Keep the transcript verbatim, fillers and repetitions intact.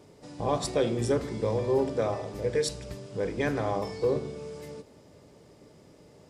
Ask the user to download the latest version of